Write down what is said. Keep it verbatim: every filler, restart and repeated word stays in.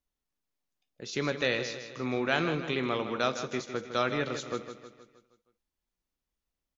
Així mateix, promouran un clima laboral satisfactori respecte